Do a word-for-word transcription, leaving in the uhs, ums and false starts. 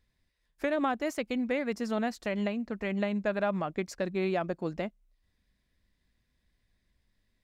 फिर हम आते हैं सेकंड पे which is on as trend line. तो ट्रेंड लाइन पे अगर आप मार्केट्स करके यहाँ पे खोलते हैं